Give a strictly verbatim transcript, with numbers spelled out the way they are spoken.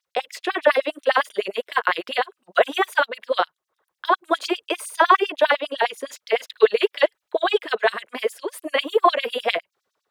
Extra driving class लेने का idea बढ़िया साबित हुआ। अब मुझे इस सारे ड्राइविंग लाइसेंस टेस्ट को लेकर कोई घबराहट महसूस नहीं हो रही है।